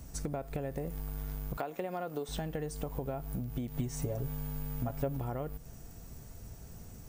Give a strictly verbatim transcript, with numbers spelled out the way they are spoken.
इसके बाद क्या लेते हैं, तो कल के लिए हमारा दूसरा इंट्राडे स्टॉक होगा बी पी सी एल, मतलब भारत